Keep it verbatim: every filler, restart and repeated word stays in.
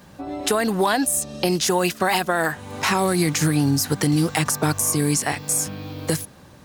Join once, enjoy forever. Power your dreams with the new Xbox Series X.